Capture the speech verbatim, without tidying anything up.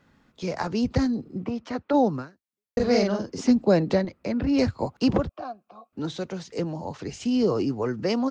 que habitan dicha toma de terreno se encuentran en riesgo. Y por tanto, nosotros hemos ofrecido y volvemos